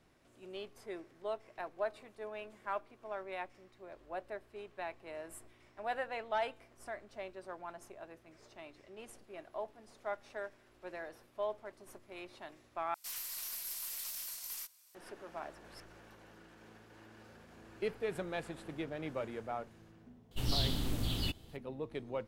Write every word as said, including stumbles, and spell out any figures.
You need to look at what you're doing, how people are reacting to it, what their feedback is, and whether they like certain changes or want to see other things change. It needs to be an open structure where there is full participation by the supervisors. If there's a message to give anybody about trying to take a look at what